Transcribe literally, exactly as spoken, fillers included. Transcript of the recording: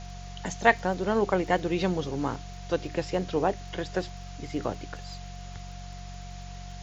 Es tracta d'una localitat d'origen musulmà, tot i que s'hi han trobat restes visigòtiques.